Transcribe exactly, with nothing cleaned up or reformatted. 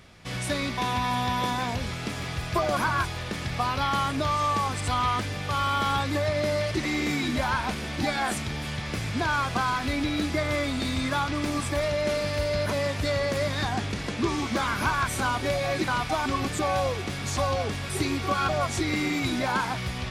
Sem pai, porra para nossa palheria. Yes, nada nem ninguém irá nos deter. Luta, raça, dele tava no show, show, sinto a orgia.